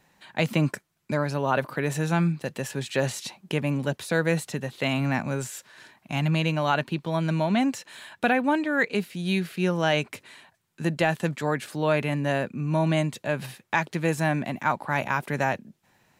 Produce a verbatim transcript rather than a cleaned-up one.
I think there was a lot of criticism that this was just giving lip service to the thing that was animating a lot of people in the moment. But I wonder if you feel like the death of George Floyd and the moment of activism and outcry after that